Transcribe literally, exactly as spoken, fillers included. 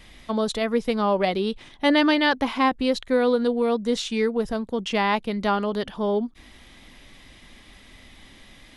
almost everything already, and am I not the happiest girl in the world this year with Uncle Jack and Donald at home?